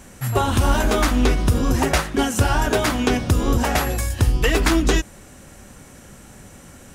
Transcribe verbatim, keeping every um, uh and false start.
बहारों में तू है, नजारों में तू है, देखूं